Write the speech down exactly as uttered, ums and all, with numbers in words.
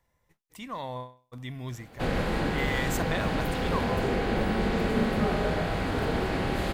Un di musica e sapere un attimino